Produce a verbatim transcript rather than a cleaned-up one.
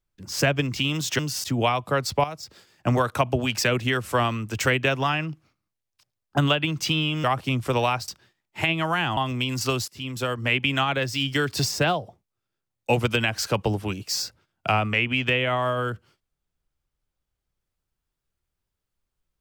seven teams, two wildcard spots, and we're a couple weeks out here from the trade deadline. And letting teams jockeying for the last hang around means those teams are maybe not as eager to sell over the next couple of weeks. Uh, maybe they are